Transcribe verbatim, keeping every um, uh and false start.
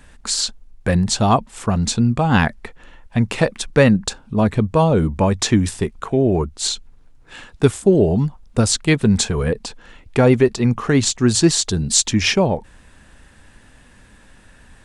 bent up front and back, and kept bent like a bow by two thick cords. The form thus given to it gave it increased resistance to shock.